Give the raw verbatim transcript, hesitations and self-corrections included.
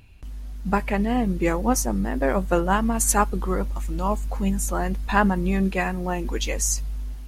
Bakanambia was a member of the Lama subgroup of North Queensland Pama-Nyungan languages.